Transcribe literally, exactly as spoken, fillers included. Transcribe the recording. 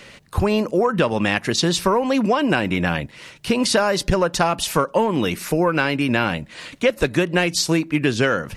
queen or double mattresses for only one hundred ninety-nine dollars. King size pillow tops for only four hundred ninety-nine dollars. Get the good night's sleep you deserve.